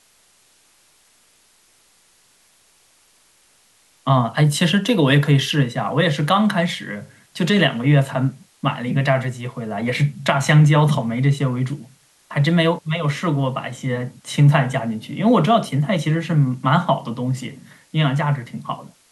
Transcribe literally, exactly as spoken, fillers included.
啊，哎，其实这个我也可以试一下，我也是刚开始，就这两个月才买了一个榨汁机回来，也是榨香蕉、草莓这些为主，还真没有没有试过把一些青菜加进去，因为我知道芹菜其实是蛮好的东西，营养价值挺好的。